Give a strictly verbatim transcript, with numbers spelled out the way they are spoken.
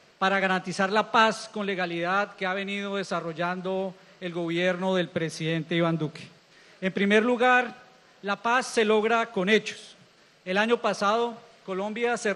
para garantizar la paz con legalidad que ha venido desarrollando el gobierno del presidente Iván Duque. En primer lugar, la paz se logra con hechos. El año pasado, Colombia se